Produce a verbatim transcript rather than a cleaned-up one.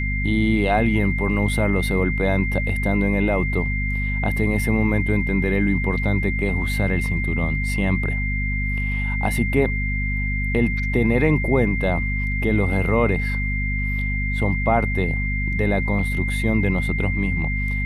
y alguien por no usarlo se golpea estando en el auto, hasta en ese momento entenderé lo importante que es usar el cinturón, siempre. Así que el tener en cuenta que los errores son parte de la construcción de nosotros mismos,